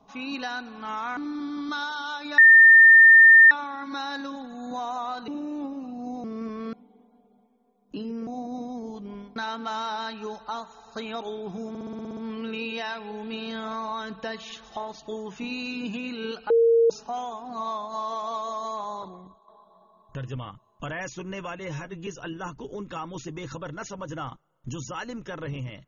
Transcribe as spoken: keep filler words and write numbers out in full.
غافلا عما يعمل الظالمون إنما يؤخرهم ليوم تشخص فيه الأبصار। तर्जुमा, और ऐ सुनने वाले, हरगिज अल्लाह को उन कामों से बेखबर न समझना जो जालिम कर रहे हैं।